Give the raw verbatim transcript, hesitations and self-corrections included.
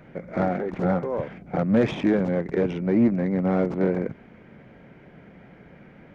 I, I, I missed you in, in the evening, and I've uh,